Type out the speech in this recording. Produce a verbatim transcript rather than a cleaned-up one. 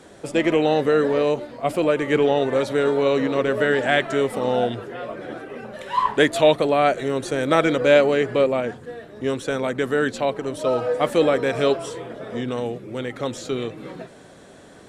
They get along very well. I feel like they get along with us very well. You know, they're very active. Um, they talk a lot, you know what I'm saying? Not in a bad way, but like, you know what I'm saying? Like, they're very talkative. So I feel like that helps, you know, when it comes to